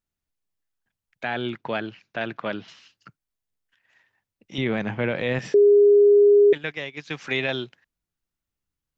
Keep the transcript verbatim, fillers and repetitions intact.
Tal cual, tal cual. Y bueno, pero es, es lo que hay que sufrir al,